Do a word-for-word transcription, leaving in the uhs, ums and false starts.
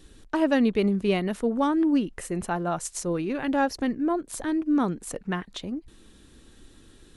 I have only been in Vienna for one week since I last saw you, and I have spent months and months at Matching.